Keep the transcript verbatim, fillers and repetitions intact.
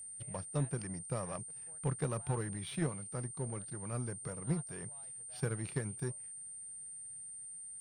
bastante limitada, porque la prohibición, tal y como el tribunal le permite ser vigente,